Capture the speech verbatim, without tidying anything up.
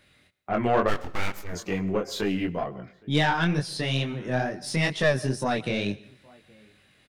I'm more about the this game. What say you, Bogman? Yeah, I'm the same. Uh, Sanchez is like a